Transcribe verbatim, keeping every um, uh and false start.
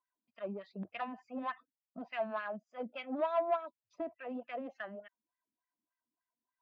nuestra idiosincrasia, o sea, más cercano, más, más se predicaría esa